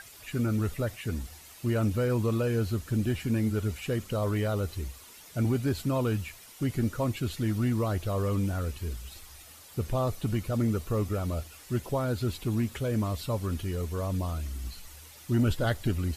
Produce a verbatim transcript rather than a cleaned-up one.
Action and reflection, we unveil the layers of conditioning that have shaped our reality, and with this knowledge, we can consciously rewrite our own narratives. The path to becoming the programmer requires us to reclaim our sovereignty over our minds. We must actively